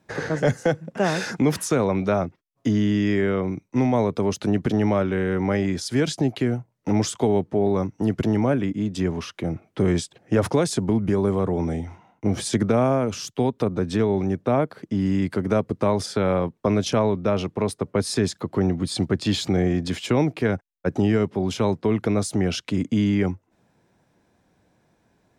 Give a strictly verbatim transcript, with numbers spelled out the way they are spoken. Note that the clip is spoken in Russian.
показаться. Ну, в целом, да. И, ну, мало того, что не принимали мои сверстники мужского пола, не принимали и девушки. То есть я в классе был белой вороной. Всегда что-то доделал не так, и когда пытался поначалу даже просто подсесть к какой-нибудь симпатичной девчонке, от нее я получал только насмешки. И